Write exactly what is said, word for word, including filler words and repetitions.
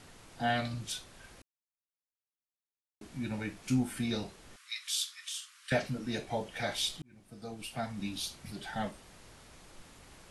and you know, we do feel it's it's definitely a podcast, you know, for those families that have